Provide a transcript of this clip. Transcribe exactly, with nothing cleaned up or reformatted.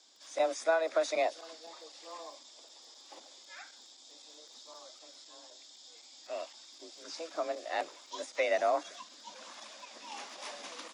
See, I'm slowly pushing it. Oh, did she comment at the speed at all?